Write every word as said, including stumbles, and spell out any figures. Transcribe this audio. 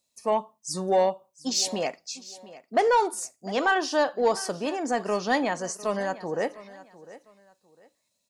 zło i śmierć. Będąc niemalże uosobieniem zagrożenia ze strony natury,